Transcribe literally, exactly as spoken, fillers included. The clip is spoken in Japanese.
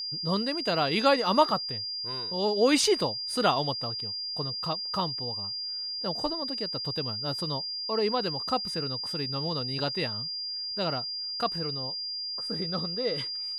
飲んでみたら意外に甘かってん、うん、お美味しいとすら思ったわけよ、このか漢方が。でも子供の時やったらとてもや。だからその俺今でもカプセルの薬飲むの苦手やん。だからカプセルの薬飲んで